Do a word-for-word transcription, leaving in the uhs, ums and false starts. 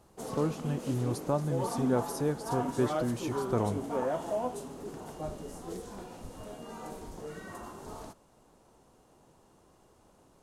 срочные и неустанные усилия всех соответствующих сторон.